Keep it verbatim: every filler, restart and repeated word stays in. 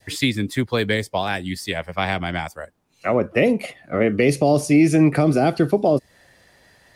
season to play baseball at U C F, if I have my math right. I would think. I mean, baseball season comes after football.